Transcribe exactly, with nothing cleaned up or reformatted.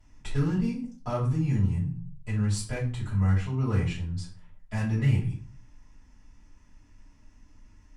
Utility of the Union in respect to commercial relations and a navy.